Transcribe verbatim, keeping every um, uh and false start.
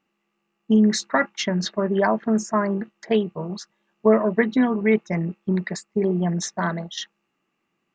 The instructions for the Alphonsine tables were originally written in Castilian Spanish.